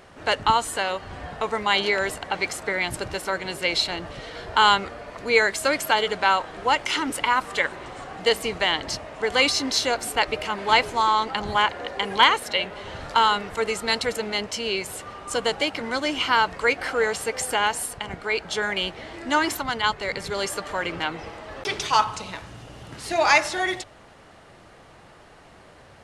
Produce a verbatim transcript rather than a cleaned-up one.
but also over my years of experience with this organization. Um, we are so excited about what comes after this event. Relationships that become lifelong and, la and lasting um, for these mentors and mentees, so that they can really have great career success and a great journey, knowing someone out there is really supporting them. To talk to him. So I started